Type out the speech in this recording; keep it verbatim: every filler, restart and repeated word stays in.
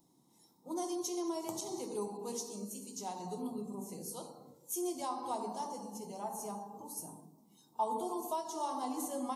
Una din cele mai recente preocupări științifice ale domnului profesor ține de actualitatea din Federația Rusă. Autorul face o analiză